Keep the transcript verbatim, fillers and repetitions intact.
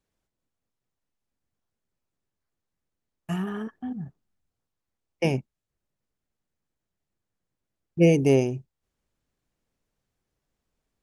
아, 네, 네, 네.